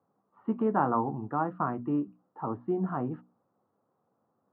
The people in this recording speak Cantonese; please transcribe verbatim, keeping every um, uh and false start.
司機大佬唔該快啲，頭先喺